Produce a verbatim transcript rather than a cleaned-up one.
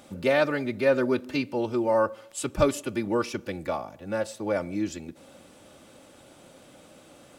gathering together with people who are supposed to be worshiping God. And that's the way I'm using it.